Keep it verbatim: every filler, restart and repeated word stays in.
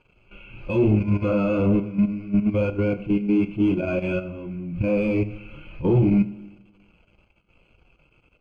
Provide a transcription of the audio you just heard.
Om Varakini Kilayam Te Om